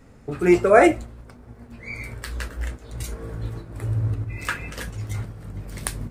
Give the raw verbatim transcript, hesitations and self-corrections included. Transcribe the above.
Kumplito ay.